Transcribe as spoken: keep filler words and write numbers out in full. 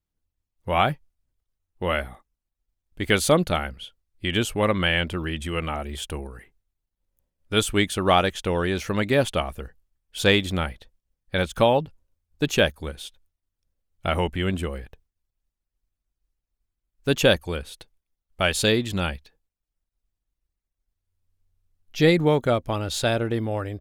Why? Well, because sometimes you just want a man to read you a naughty story. This week's erotic story is from a guest author, Sage Knight, and it's called The Checklist. I hope you enjoy it. The Checklist by Sage Knight. Jade woke up on a Saturday morning